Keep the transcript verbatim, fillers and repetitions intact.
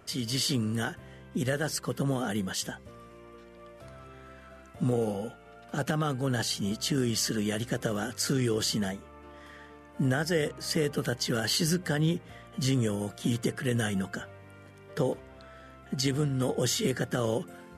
父自身が苛立つこともありました。もう頭ごなしに注意するやり方は通用しない。なぜ生徒たちは静かに授業を聞いてくれないのかと、自分の教え方を